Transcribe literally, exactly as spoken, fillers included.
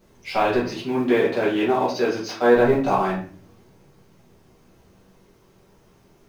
Schaltet sich nun der Italiener aus der Sitzreihe dahinter ein.